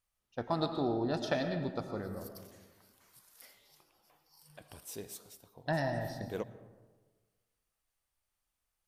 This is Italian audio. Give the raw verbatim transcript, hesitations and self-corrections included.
Cioè quando tu li accendi butta fuori odore. È pazzesca sta cosa. Eh sì. Però